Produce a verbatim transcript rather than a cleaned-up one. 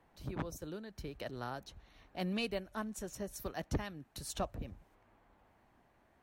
He was a lunatic at large and made an unsuccessful attempt to stop him.